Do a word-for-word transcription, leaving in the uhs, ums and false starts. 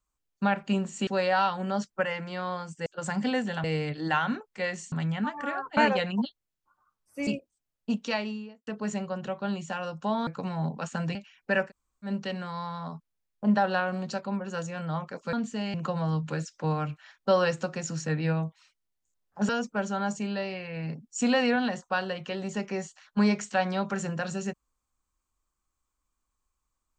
Martin sí fue a unos premios de Los Ángeles de la de L A M, que es mañana, creo, eh, Claro, Yanina. Sí, sí, y que ahí este, pues se encontró con Lizardo Pons, como bastante, pero que realmente no entablaron mucha conversación, ¿no? Que fue bastante incómodo, pues, por todo esto que sucedió. Esas personas sí le, sí le dieron la espalda y que él dice que es muy extraño presentarse ese